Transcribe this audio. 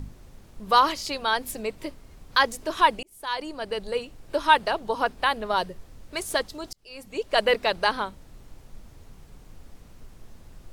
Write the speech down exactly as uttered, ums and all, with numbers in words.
ਵਾਹ ਸ਼੍ਰੀਮਾਨ ਸਮਿਥ, ਅੱਜ ਤੁਹਾਡੀ ਸਾਰੀ ਮਦਦ ਲਈ ਤੁਹਾਡਾ ਬਹੁਤ ਧੰਨਵਾਦ। ਮੈਂ ਸੱਚਮੁੱਚ ਇਸ ਦੀ ਕਦਰ ਕਰਦਾ ਹਾਂ।